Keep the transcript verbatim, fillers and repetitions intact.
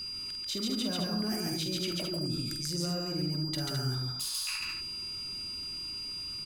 kimu kyakuna eky'ekikumi ziba abiri mu ttaano.